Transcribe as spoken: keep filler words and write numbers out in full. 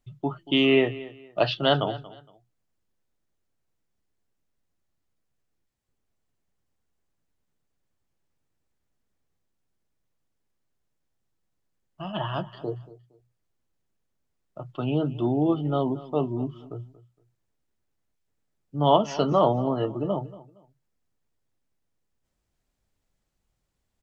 Porque acho que não é não. Caraca, apanhador na Lufa-Lufa. Nossa, não, não lembro não.